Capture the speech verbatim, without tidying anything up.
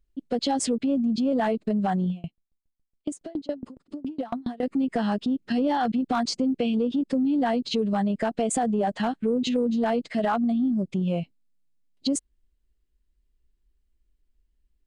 पचास रुपये दीजिए, लाइट बनवानी है। इस पर जब भुगतभोगी राम हरक ने कहा कि भैया अभी पाँच दिन पहले ही तुम्हें लाइट जुड़वाने का पैसा दिया था, रोज रोज लाइट खराब नहीं होती है। जिस